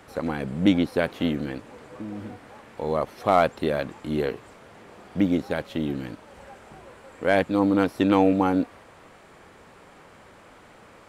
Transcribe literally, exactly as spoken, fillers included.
It's my biggest achievement. Mm-hmm. Over forty odd years. Biggest achievement. Right now, I don't see no man